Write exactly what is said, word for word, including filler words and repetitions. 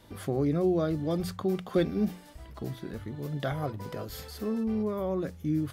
For, you know, I once called Quentin, calls everyone darling, he does. So I'll let you